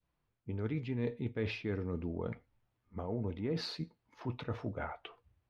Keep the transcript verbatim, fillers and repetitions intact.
In origine i pesci erano due, ma uno di essi fu trafugato.